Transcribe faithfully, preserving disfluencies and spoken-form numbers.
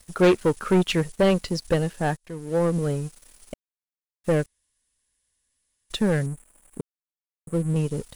The grateful creature thanked his benefactor warmly, and their turn would meet it.